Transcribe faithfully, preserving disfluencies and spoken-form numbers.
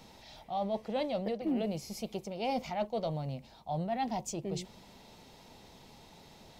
어, 뭐 그런 염려도 물론 있을 수 있겠지만 예, 달았꽃 어머니, 엄마랑 같이 있고 싶